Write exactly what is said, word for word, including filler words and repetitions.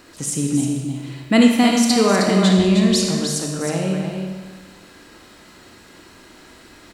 this evening. Many thanks to our engineers, Alyssa Gray,